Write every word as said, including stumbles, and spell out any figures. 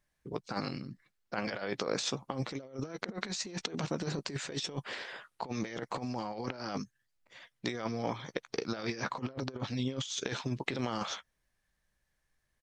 algo tan, tan grave y todo eso. Aunque la verdad creo que sí estoy bastante satisfecho con ver cómo ahora, digamos, eh, la vida escolar de los niños es un poquito más,